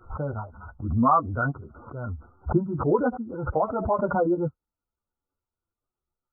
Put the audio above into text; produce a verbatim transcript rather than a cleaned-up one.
Frellreich. Guten Morgen, danke. Ja. Sind Sie froh, dass Sie Ihre Sportreporterkarriere